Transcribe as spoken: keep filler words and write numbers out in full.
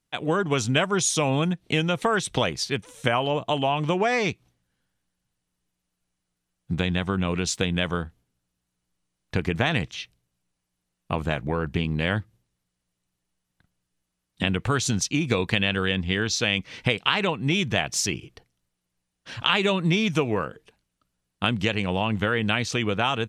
That word was never sown in the first place. It fell along the way. They never noticed, they never took advantage of that word being there. And a person's ego can enter in here saying, hey, I don't need that seed. I don't need the word. I'm getting along very nicely without it.